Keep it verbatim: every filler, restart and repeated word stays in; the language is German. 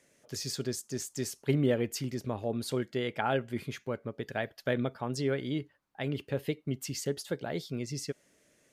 Das ist so das, das, das primäre Ziel, das man haben sollte, egal welchen Sport man betreibt, weil man kann sich ja eh eigentlich perfekt mit sich selbst vergleichen. Es ist ja